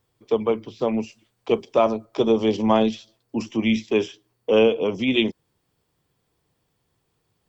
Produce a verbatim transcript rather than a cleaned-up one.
também possamos captar cada vez mais os turistas a, a virem